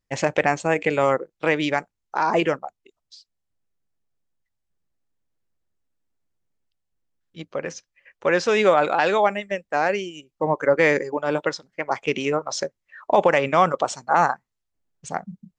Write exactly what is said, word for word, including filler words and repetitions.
esa esperanza de que lo revivan a Iron Man, digamos. Y por eso, por eso digo, algo, algo van a inventar y como creo que es uno de los personajes más queridos, no sé. O por ahí no, no pasa nada. O sea,